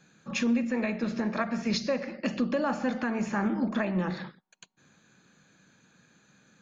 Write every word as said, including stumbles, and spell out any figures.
Txunditzen gaituzten trapezistek ez dutela zertan izan ukrainar.